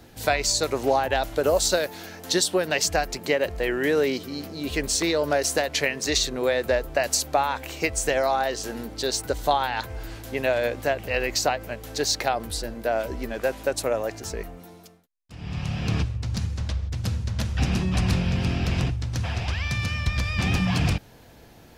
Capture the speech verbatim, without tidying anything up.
face sort of light up, but also just when they start to get it, they really, you can see almost that transition where that, that spark hits their eyes and just the fire, you know, that, that excitement just comes, and uh, you know, that, that's what I like to see.